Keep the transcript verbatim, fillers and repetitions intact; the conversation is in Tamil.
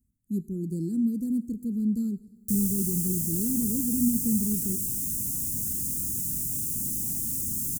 இப்பொழுதெல்லாம் மைதானத்திற்கு வந்தால் நீங்கள் எங்களை விளையாடவே விட மாட்டேங்கிறீர்கள்.